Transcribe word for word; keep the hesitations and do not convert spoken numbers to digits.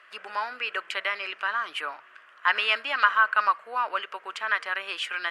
Jibu maombi Dokta Daniel Palanjo ameiambia mahakama kuwa walipokutana tarehe ishirini